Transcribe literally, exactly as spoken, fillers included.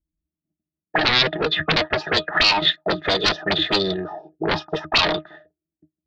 Knight, which purposely crashed the Judge's machine, was dispelled.